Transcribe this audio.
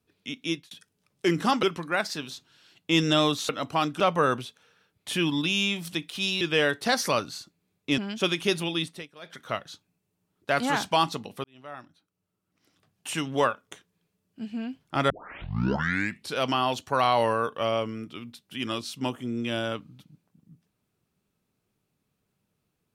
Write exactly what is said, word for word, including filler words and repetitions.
it's incumbent progressives in those upon suburbs to leave the key to their Teslas in, mm-hmm. so the kids will at least take electric cars. That's yeah. responsible for the environment. To work. Mm-hmm. At eight uh, miles per hour, um, you know, smoking uh,